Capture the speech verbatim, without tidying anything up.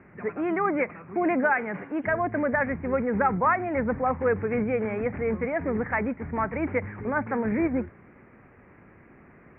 И люди хулиганят, и кого-то мы даже сегодня забанили за плохое поведение. Если интересно, заходите, смотрите, у нас там жизнь